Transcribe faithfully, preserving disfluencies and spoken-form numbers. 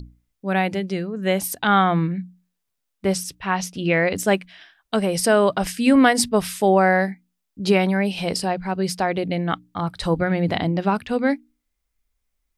what I did do this um this past year. It's like, okay, so a few months before January hit, so I probably started in October, maybe the end of October.